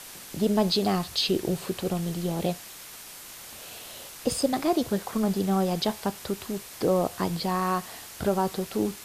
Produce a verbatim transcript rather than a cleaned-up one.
di immaginarci un futuro migliore. E se magari qualcuno di noi ha già fatto tutto, ha già provato tutto,